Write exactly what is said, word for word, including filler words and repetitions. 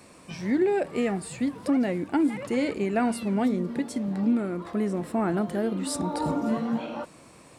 Jules, et ensuite on a eu un goûter, et là en ce moment il y a une petite boum pour les enfants à l'intérieur du centre.